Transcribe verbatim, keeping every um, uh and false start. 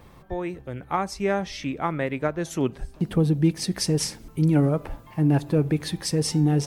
apoi în Asia și America de Sud. It was a big success in Europe and after a big success in Asia.